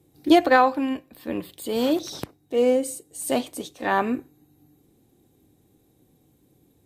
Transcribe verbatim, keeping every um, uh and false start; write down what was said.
Wir brauchen fünfzig bis sechzig Gramm